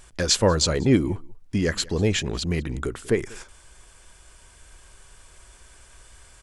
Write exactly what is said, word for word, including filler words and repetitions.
As far as I knew, the explanation was made in good faith.